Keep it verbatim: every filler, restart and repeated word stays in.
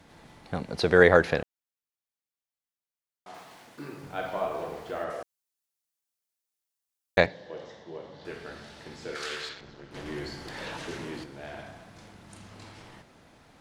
Um, it's a very hard finish. I bought a little jar. Okay. What's, what different considerations we can use, we can use in that?